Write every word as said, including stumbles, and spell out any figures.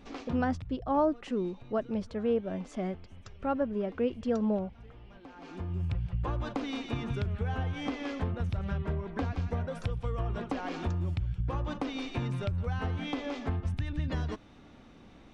It must be all true what Mister Rayburn said, probably a great deal more. Poverty is a crime. That's why my poor black brothers suffer all the time. Poverty is a crime.